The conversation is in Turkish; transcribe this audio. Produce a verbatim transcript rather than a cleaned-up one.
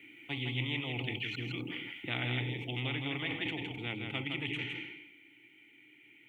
yeni yeni ortaya çıkıyordu. Yani onları görmek de çok çok güzeldi. Tabii ki de çok